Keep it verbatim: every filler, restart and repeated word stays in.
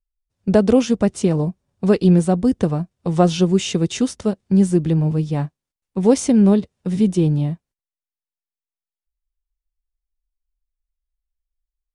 До дрожи по телу, во имя забытого, в вас живущего чувства незыблемого «Я». восемь ноль. Введение.